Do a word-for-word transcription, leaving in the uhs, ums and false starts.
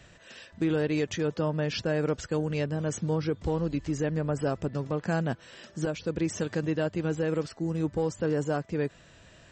Bilo je riječi o tome šta Evropska unija danas može ponuditi zemljama Zapadnog Balkana, zašto Brisel kandidatima za Evropsku uniju postavlja zahtjeve